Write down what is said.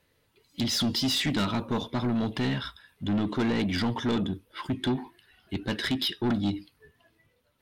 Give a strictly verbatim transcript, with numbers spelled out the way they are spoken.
Ils sont issus d'un rapport parlementaire de nos collègues Jean-Claude Fruteau et Patrick Ollier.